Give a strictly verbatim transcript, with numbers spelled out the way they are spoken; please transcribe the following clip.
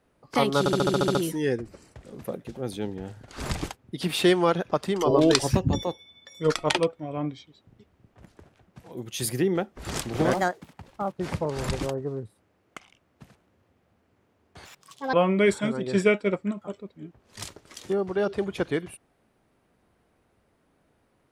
Thank you. Yiyelim. Fark etmez Cem ya. İki bir şeyim var. Atayım alandayız. Patlat patlat. Yok patlatma alan düşüyorsun. Bu çizgideyim ben. Burada. Atayım forward'a baygılıyız. Alandaysanız ikizler tarafından patlatın ya. Yo buraya atayım bu çatıya düş.